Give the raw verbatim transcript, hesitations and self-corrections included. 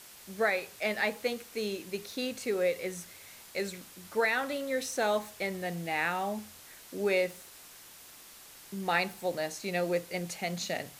Right, and I think the the key to it is is grounding yourself in the now with mindfulness, you know, with intention.